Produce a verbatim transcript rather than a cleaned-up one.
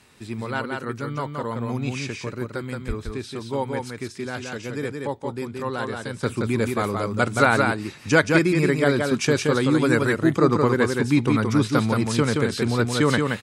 L'arbitro Giannoccaro ammonisce correttamente lo stesso Gomez che si lascia cadere poco dentro l'area senza subire fallo da Barzagli. Giaccherini regala il successo alla Juve nel recupero dopo aver subito una giusta ammonizione per simulazione